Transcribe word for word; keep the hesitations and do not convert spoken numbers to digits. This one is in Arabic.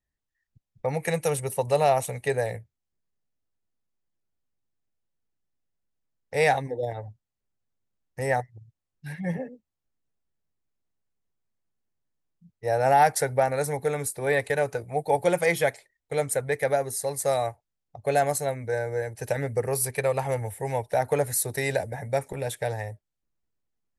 فممكن انت مش بتفضلها عشان كده يعني. ايه يا عم ده يا عم؟ ايه يا عم؟ يعني انا عكسك بقى، انا لازم اكلها مستويه كده، وت- ممكن اكلها في اي شكل، اكلها مسبكه بقى بالصلصه، اكلها مثلا ب... ب- بتتعمل بالرز كده ولحمه مفرومه وبتاع، اكلها في السوتيه، لا بحبها في كل اشكالها يعني.